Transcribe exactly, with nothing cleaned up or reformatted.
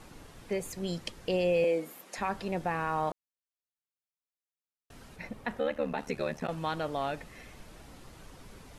this week is talking about, I feel like I'm about to go into a monologue.